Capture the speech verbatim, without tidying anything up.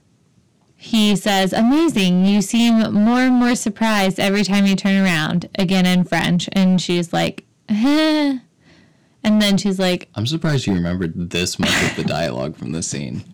He says, amazing, you seem more and more surprised every time you turn around, again in French. And she's like, eh. And then she's like, I'm surprised you remembered this much of the dialogue from this scene.